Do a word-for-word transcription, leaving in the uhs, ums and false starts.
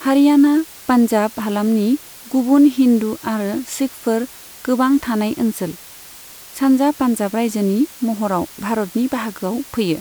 हारियाणा, पान्जाब हालामनि गुबुन हिन्दु आरो सिखफोर गोबां थानाय ओनसोल, सानजा पान्जाब रायजोनि महराव भारतनि बाहागोआव फैयो।